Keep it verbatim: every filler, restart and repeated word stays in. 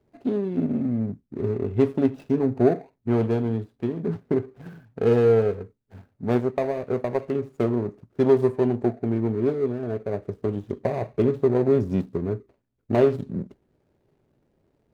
que é, refletindo um pouco, me olhando no espelho, é, mas eu estava eu tava pensando, filosofando um pouco comigo mesmo, né? Aquela questão de tipo, ah, penso, logo existo, né? Mas